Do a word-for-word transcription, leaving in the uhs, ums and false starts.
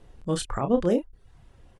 Most probably.